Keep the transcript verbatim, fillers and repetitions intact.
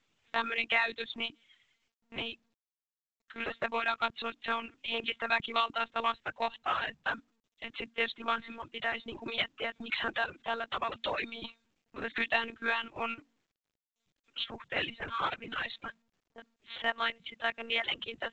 tämmöinen käytös, niin, niin kyllä sitä voidaan katsoa, että se on henkistä väkivaltaa sitä lasta kohtaan, että, että sitten tietysti vanhemman pitäisi niinku miettiä, että miksi hän tällä, tällä tavalla toimii, mutta kyllä tämä nykyään on suhteellisen harvinaista. Sä mainitsit aika mielenkiintoista